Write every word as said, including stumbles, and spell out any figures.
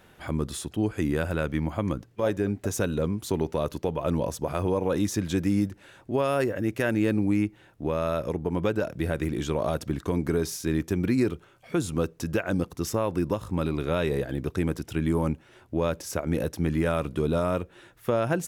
محمد السطوحي، يا هلا بمحمد. بايدن تسلم سلطاته طبعا وأصبح هو الرئيس الجديد، ويعني كان ينوي وربما بدأ بهذه الإجراءات بالكونغرس لتمرير حزمة دعم اقتصادي ضخمة للغاية، يعني بقيمة تريليون وتسعمائة مليار دولار. فهل